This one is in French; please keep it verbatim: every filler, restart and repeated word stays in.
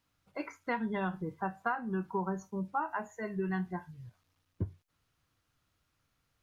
L'extérieur des façades ne correspond pas à celle de l'intérieur.